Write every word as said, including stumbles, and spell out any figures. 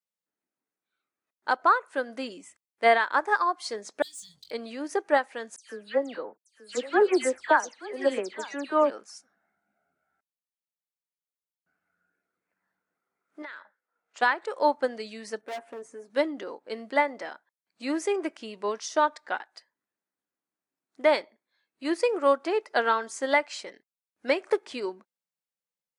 Apart from these, there are other options present in User Preferences window, which will be discussed in the later tutorials. Now, try to open the User Preferences window in Blender using the keyboard shortcut. Then, using Rotate Around selection, make the cube